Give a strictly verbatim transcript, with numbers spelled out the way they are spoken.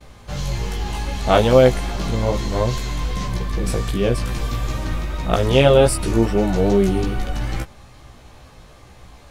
Aniołek, no, no, to jest jaki jest. Aniele stróżu mój.